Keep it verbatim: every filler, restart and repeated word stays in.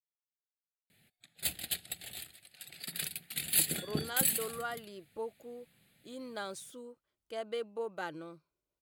Ronaldo lua li poku i na su kebe bo bano.